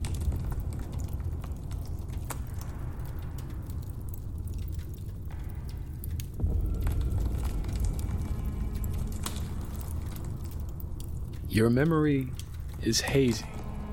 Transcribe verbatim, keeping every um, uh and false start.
Your memory is hazy.